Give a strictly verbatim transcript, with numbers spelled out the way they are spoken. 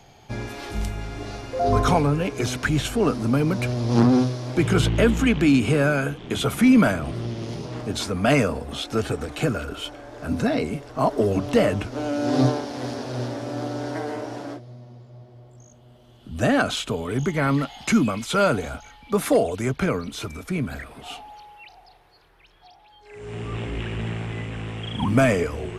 The colony is peaceful at the moment because every bee here is a female. It's the males that are the killers, and they are all dead. Their story began two months earlier, before the appearance of the females. Male